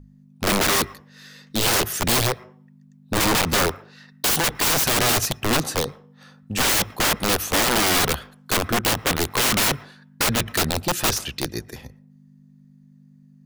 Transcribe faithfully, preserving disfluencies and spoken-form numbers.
Number ایک یہ free ہے. نمبر دو اس میں کئی سارے ایسی ٹولس ہیں جو آپ کو اپنے فون اور کمپیوٹر پر ریکارڈ اور ایڈٹ کرنے کی فیسلٹی دیتے ہیں.